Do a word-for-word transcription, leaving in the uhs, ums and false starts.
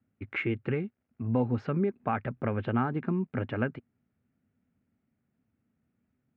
क्षेत्रे बहु सम्यक् पाठप्रवचनादिकं प्रचलति।